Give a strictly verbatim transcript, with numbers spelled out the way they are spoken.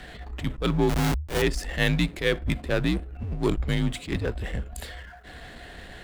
Triple bogie, S, handicap इत्यादि golf में use किए जाते हैं।